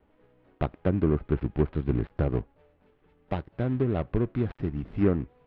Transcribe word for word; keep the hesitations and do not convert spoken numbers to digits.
pactando los presupuestos del Estado, pactando la propia sedición